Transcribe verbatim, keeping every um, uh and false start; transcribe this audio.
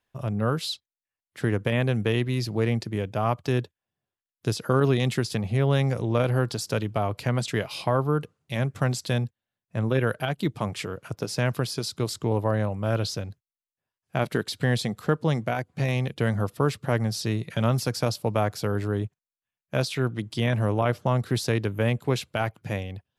a nurse, treat abandoned babies waiting to be adopted. This early interest in healing led her to study biochemistry at Harvard and Princeton, and later acupuncture at the San Francisco School of Oriental Medicine. After experiencing crippling back pain during her first pregnancy and unsuccessful back surgery, Esther began her lifelong crusade to vanquish back pain